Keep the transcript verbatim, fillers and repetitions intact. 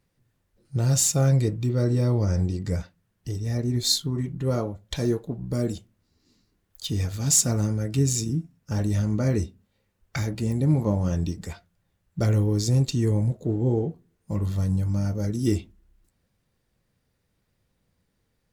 n'asanga eddiba lya Wandiga eryali lisuuliddwa awo ttayo ku bbali. Kyeyava asala amagezi alyambale agende mu Bawandiga balowooze nti y'omu ku bo oluvannyuma abalye.